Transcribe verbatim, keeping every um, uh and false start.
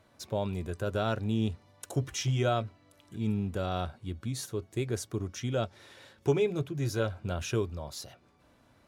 spomni, da ta dar ni kupčija in da je bistvo tega sporočila pomembno tudi za naše odnose.